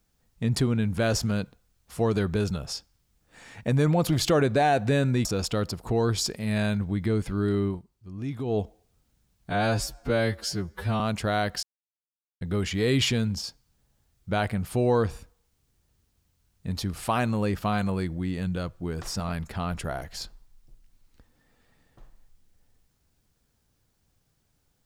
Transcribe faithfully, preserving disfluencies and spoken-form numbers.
into an investment for their business. And then once we've started that, then the process starts, of course, and we go through the legal aspects of contracts, negotiations, back and forth, into finally, finally, we end up with signed contracts.